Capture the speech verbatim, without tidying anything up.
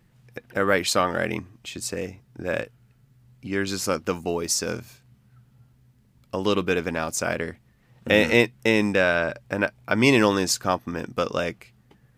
uh, write songwriting, I should say, that you're just like the voice of a little bit of an outsider. Mm-hmm. And, and, and, uh, and I mean it only as a compliment, but like,